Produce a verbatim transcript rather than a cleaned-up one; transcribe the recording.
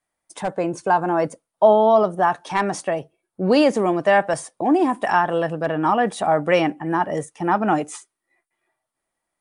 terpenes, flavonoids, all of that chemistry. We as aromatherapists only have to add a little bit of knowledge to our brain, and that is cannabinoids.